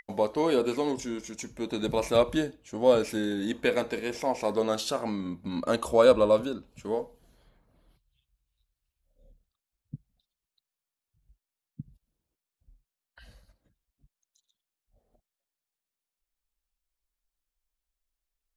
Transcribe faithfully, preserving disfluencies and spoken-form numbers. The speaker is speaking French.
En bateau, il y a des zones où tu, tu- tu peux te déplacer à pied, tu vois, et c'est hyper intéressant, ça donne un charme mm, incroyable à la ville, tu vois.